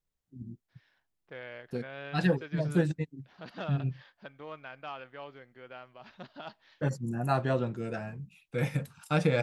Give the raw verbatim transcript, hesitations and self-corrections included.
嗯，对，可对，而且能我现这就是在最近，嗯，很多南大的标准歌单吧。确实南大标准歌单，对，而且